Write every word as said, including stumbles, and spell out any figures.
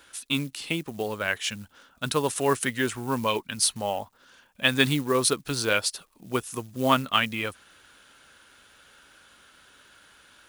incapable of action until the four figures were remote and small, and then he rose up possessed with the one idea.